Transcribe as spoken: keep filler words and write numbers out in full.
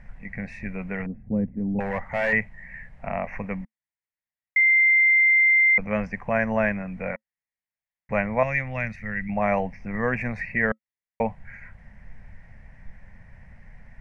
You can see that there is a slightly lower high uh, for the advanced decline line and the decline volume lines, very mild divergence here.